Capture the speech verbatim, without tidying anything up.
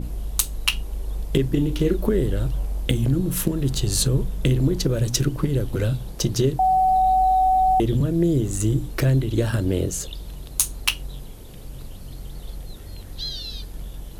Ebinika erikwera eine omufundikizo erimu ekibara kirikwiragura kigye erimu amaizi kandi eri aha meeza.